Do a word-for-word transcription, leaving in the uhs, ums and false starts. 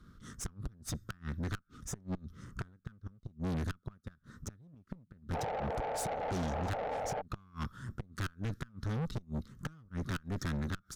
สองพันสิบแปดนะครับซึ่งการเลือกตั้งท้องถิ่นนี่นะครับก็จะจะได้มีขึ้นเป็นประจำทุกสี่ปีนะครับซึ่งก็เป็นการเลือกตั้งท้องถิ่นเก้ารายการด้วยกันนะครับ